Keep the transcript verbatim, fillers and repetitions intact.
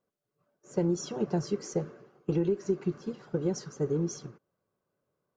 Sa mission est un succès et le l'exécutif revient sur sa démission.